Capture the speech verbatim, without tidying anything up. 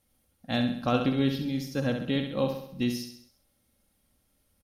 and cultivation is the habitat of this.